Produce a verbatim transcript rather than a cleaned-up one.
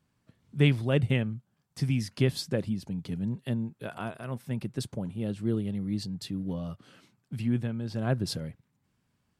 they've led him to these gifts that he's been given, and I, I don't think at this point he has really any reason to uh, view them as an adversary.